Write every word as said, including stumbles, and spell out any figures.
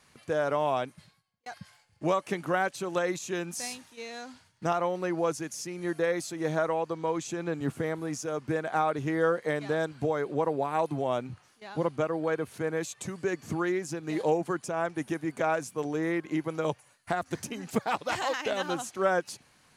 Put that on. Yep. Well, congratulations. Thank you. Not only was it senior day, so you had all the motion and your family's uh, been out here, and yeah. then, boy, what a wild one. Yeah. What a better way to finish. Two big threes in the yeah. overtime to give you guys the lead, even though half the team fouled out down the stretch.